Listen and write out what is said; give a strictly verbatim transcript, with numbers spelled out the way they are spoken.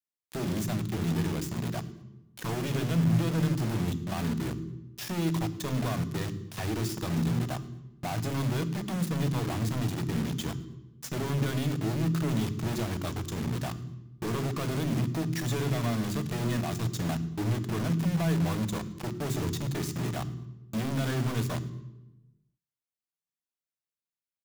또 이상 기온이 내리고 있습니다. 겨울이 되면 우려되는 부분이 많은데요. 추위 걱정과 함께 바이러스가 문제입니다. 낮은 온도에 활동성이 더 왕성해지기 때문이죠. 새로운 변이인 오미크론이 부르지 않을까 걱정입니다. 여러 국가들은 입국 규제를 강화하면서 대응에 나섰지만 오미크론은 한 발 먼저 곳곳으로 침투했습니다. 이웃나라 일본에서